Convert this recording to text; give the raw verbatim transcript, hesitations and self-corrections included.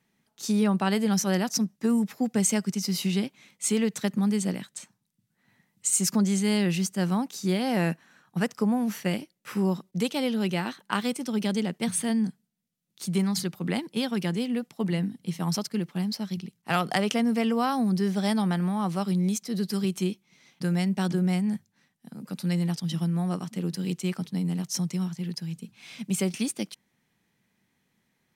qui, on parlait des lanceurs d'alerte, sont peu ou prou passés à côté de ce sujet, c'est le traitement des alertes. C'est ce qu'on disait juste avant, qui est, euh, en fait, comment on fait pour décaler le regard, arrêter de regarder la personne qui dénonce le problème et regarder le problème et faire en sorte que le problème soit réglé. Alors, avec la nouvelle loi, on devrait normalement avoir une liste d'autorités, domaine par domaine. Quand on a une alerte environnement, on va avoir telle autorité. Quand on a une alerte santé, on va avoir telle autorité. Mais cette liste,